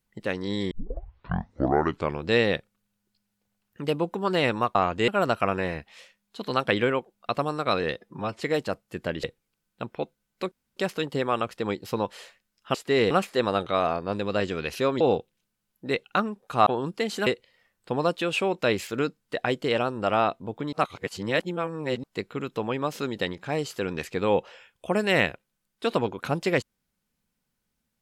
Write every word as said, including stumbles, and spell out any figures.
みたいに来られたので、で、僕もね、まあ、で、だからだからね、ちょっとなんかいろいろ頭の中で間違えちゃってたりして、ポッドキャストにテーマはなくてもいい、その、話して、話すテーマなんか何でも大丈夫ですよ、みたいな。で、アンカーを運転しながら友達を招待するって相手選んだら、僕にかけシニアにまん円ってくると思いますみたいに返してるんですけど、これね、ちょっと僕勘違いして、